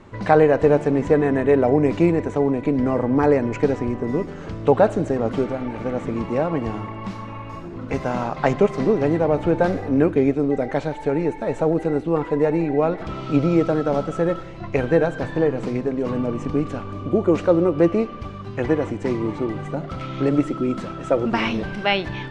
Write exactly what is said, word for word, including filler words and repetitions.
kalera ateratzen izanean ere lagunekin eta ezagunekin normalean euskeraz egiten dut. Tokatzen zait batzuetan erderaz egitea, baina eta aitortzen dut, gainera batzuetan neuk egiten dutan kasartze hori, ez da, ezagutzen ez dudan jendeari igual hirietan eta batez ere erderaz, gazteleraz egiten dio lehendabiziko hitza. Guk euskaldunok beti erderaz hitz egiten dugu, ez da? Lehenbiziko hitza, ezagutzen. Bai, bai.